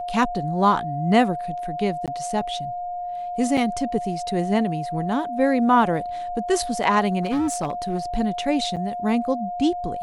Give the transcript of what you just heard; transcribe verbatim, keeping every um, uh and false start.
Captain Lawton never could forgive the deception. His antipathies to his enemies were not very moderate, but this was adding an insult to his penetration that rankled deeply.